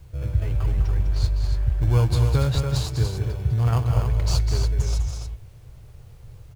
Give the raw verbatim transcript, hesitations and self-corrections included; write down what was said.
and Acorn Drinks, the world's first distilled non-alcoholic spirits.